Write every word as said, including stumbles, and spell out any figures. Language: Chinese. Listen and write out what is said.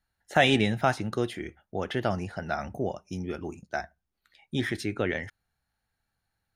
蔡依林发行歌曲《我知道你很难过》音乐录影带，亦是其个人